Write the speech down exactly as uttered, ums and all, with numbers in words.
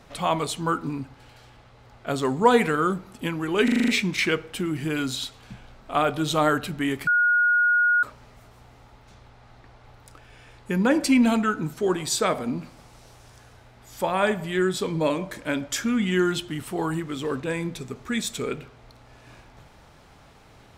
Thomas Merton as a writer in relationship to his uh, desire to be a Catholic. In nineteen forty-seven, five years a monk and two years before he was ordained to the priesthood,